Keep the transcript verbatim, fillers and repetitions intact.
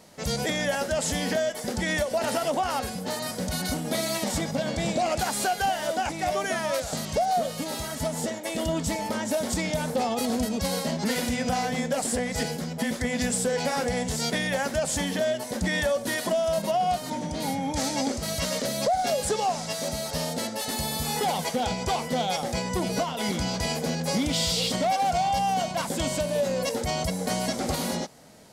E é desse jeito que eu... Bora, Zé do Vale! Mente pra mim. Bora dar C D, mercadoria! Quanto mais você me ilude, mais eu te adoro. Menina indecente que finge ser carente. E é desse jeito que eu te provoco. uh, Simão! Toca, toca! Do Vale! Estourou! Dá-se o C D!